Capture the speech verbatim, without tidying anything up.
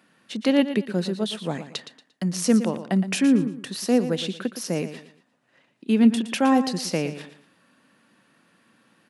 She did it because it was right, and simple and true to save where she could save, even to try to save.